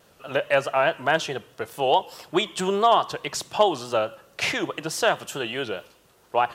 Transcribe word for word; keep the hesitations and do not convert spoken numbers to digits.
as I mentioned before, we do not expose the cube itself to the user, right?